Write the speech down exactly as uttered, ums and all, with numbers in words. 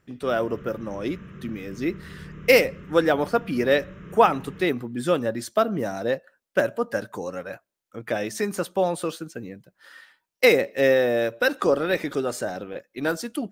cento euro per noi tutti i mesi e vogliamo capire quanto tempo bisogna risparmiare per poter correre, ok? Senza sponsor, senza niente. E eh, per correre che cosa serve? Innanzitutto